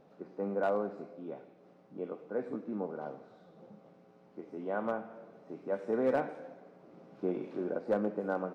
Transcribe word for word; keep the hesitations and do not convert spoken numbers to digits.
que está en grado de sequía, y en los tres últimos grados, que se llama sequía severa, que desgraciadamente nada más